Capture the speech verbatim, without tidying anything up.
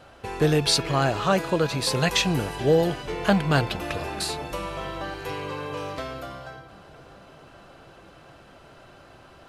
Bilib supply a high-quality selection of wall and mantel clocks.